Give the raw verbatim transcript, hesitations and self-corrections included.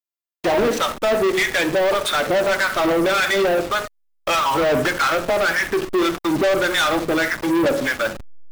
ज्यांनी सत्ता दिली त्यांच्यावर खात्यासाठा चालवल्या आणि जे कारस्थान आहे ते तुमच्यावर त्यांनी आरोप केला की तुम्ही रचनेत आहे.